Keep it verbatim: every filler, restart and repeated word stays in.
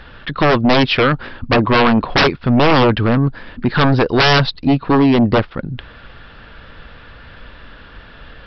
spectacle of nature, by growing quite familiar to him, becomes at last equally indifferent.